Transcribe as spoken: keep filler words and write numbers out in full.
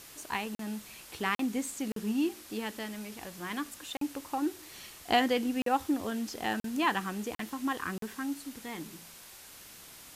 eigenen kleinen Distillerie. Die hat er nämlich als Weihnachtsgeschenk bekommen, äh, der liebe Jochen. Und ähm, ja, da haben sie einfach mal angefangen zu brennen.